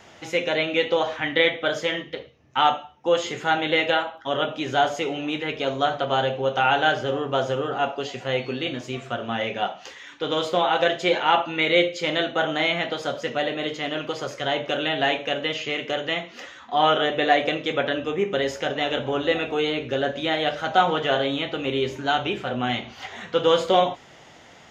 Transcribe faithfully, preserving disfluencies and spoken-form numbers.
इसे करेंगे तो हंड्रेड परसेंट आपको शिफा मिलेगा और रब की ज़ात से उम्मीद है कि अल्लाह तबारक व तआला ज़रूर ब ज़रूर आपको शिफा कुल्ली नसीब फरमाएगा। तो दोस्तों, अगरचे आप मेरे चैनल पर नए हैं तो सबसे पहले मेरे चैनल को सब्सक्राइब कर लें, लाइक कर दें, शेयर कर दें और बेल आइकन के बटन को भी प्रेस कर दें। अगर बोलने में कोई गलतियां या ख़ता हो जा रही हैं तो मेरी इस्लाह भी फरमाएं। तो दोस्तों,